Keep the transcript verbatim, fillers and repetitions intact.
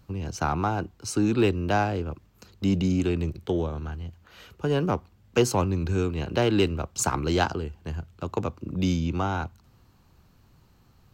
เนี่ยสามารถซื้อเลนส์ได้แบบดีๆเลยหนึ่งตัวประมาณนี้เพราะฉะนั้นแบบไปสอนหนึ่งเทอมเนี่ยได้เลนส์แบบสามระยะเลยนะครับแล้วก็แบบดีมาก